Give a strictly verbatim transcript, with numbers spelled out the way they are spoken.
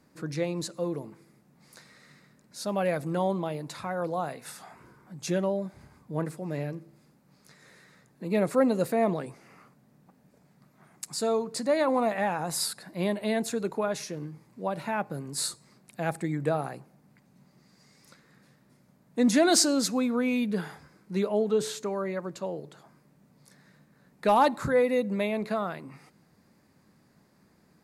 for James Odom, somebody I've known my entire life, a gentle, wonderful man, and again, a friend of the family. So today I want to ask and answer the question, what happens after you die? In Genesis, we read the oldest story ever told. God created mankind.